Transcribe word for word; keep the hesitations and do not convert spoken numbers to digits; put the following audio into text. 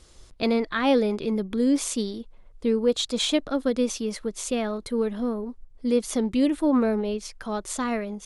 and an island in the blue sea, through which the ship of Odysseus would sail toward home, lived some beautiful mermaids called Sirens.